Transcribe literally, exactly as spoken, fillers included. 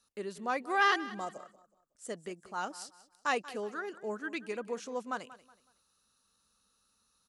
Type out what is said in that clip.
"It is my grandmother," said Big Klaus. "I killed her in order to get a bushel of money."